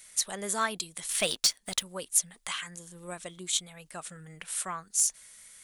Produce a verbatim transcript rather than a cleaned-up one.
as well as I do, the fate that awaits him at the hands of the revolutionary government of France.